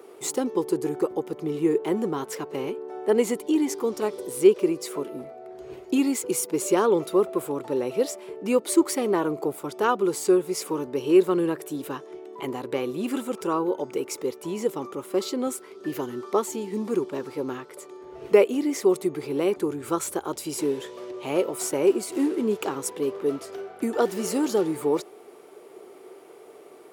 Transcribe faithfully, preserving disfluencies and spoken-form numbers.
stempel te drukken op het milieu en de maatschappij, dan is het Iris-contract zeker iets voor u. Iris is speciaal ontworpen voor beleggers die op zoek zijn naar een comfortabele service voor het beheer van hun activa en daarbij liever vertrouwen op de expertise van professionals die van hun passie hun beroep hebben gemaakt. Bij Iris wordt u begeleid door uw vaste adviseur. Hij of zij is uw uniek aanspreekpunt. Uw adviseur zal u voorstellen